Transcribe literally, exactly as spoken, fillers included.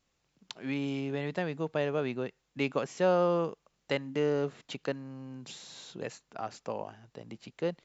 we when every time we go Paya-Lebar we go they got sell tender chicken west uh store ah tender chicken